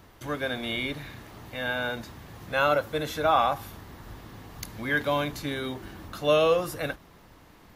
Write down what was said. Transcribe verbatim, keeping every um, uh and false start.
we're going to need. And now to finish it off, we are going to close and